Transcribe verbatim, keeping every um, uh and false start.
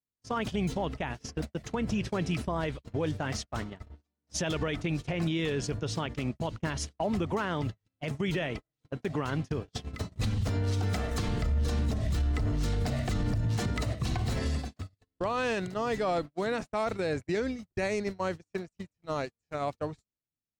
cycling podcast at the twenty twenty-five Vuelta a España, celebrating ten years of the cycling podcast on the ground every day at the Grand Tours. Brian Nygaard, buenas tardes. The only Dane in my vicinity tonight uh, after I was